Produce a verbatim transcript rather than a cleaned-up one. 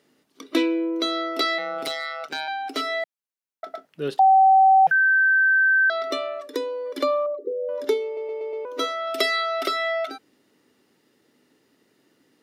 Those